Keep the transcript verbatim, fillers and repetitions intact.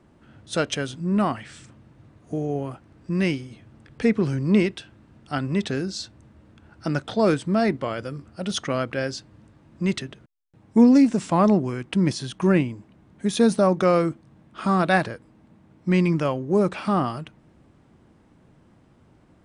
such as knife or knee. People who knit are knitters, and the clothes made by them are described as knitted. We'll leave the final word to Missus Green, who says they'll go hard at it, meaning they'll work hard